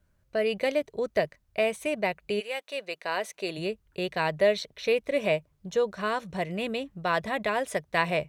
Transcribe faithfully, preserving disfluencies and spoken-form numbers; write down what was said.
परिगलित ऊतक ऐसे बैक्टीरिया के विकास के लिए एक आदर्श क्षेत्र है जो घाव भरने में बाधा डाल सकता है।